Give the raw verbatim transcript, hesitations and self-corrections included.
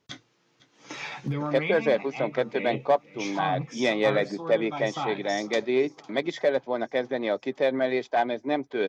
kétezer-huszonkettőben kaptunk már ilyen jellegű tevékenységre engedélyt. Meg is kellett volna kezdeni a kitermelést, ám ez nem történt.